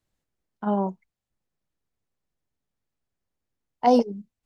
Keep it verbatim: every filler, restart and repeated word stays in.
اه. ايوه.